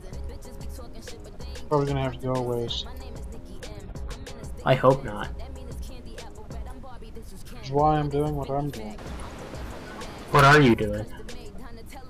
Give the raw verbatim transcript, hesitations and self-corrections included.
Probably gonna have to go a ways. I hope not. Which is why I'm doing what I'm doing. What are you doing?